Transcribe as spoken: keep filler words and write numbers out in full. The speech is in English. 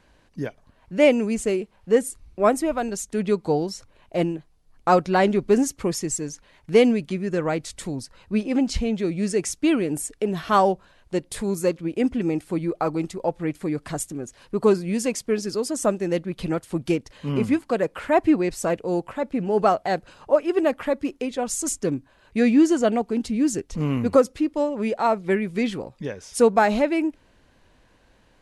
Yeah. Then we say this, once we have understood your goals and outlined your business processes, then we give you the right tools. We even change your user experience in how the tools that we implement for you are going to operate for your customers. Because user experience is also something that we cannot forget. Mm. If you've got a crappy website or a crappy mobile app or even a crappy H R system, your users are not going to use it mm. because people, we are very visual. Yes. So by having